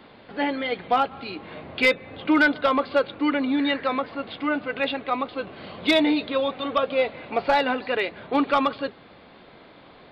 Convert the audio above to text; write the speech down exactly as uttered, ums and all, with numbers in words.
जहन में एक बात थी कि स्टूडेंट्स का मकसद, स्टूडेंट यूनियन का मकसद, स्टूडेंट फेडरेशन का मकसद ये नहीं कि वो तलबा के मसाइल हल करे, उनका मकसद